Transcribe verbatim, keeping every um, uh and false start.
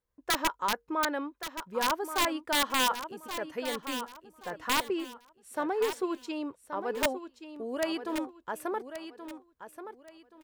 तः आत्मानं व्यावसायिकाः इति कथयन्ति, तथापि समयसूचीम् अवधौ पूरयितुम् असमर्थाः।